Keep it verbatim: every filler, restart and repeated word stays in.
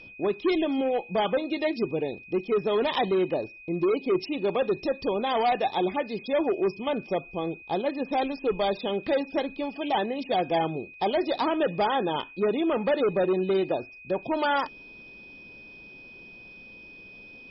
Wakilinmu Babangida Jibrin da ke zaune a Legas, inda yake ci gaba da tattaunawa da Alhaji Shehu Usman Saffan, Alhaji Salisu Bashankai Sarkin Fulanin Shagamu, Alhaji Ahmed Bana Yariman Bare-barin Legas da kuma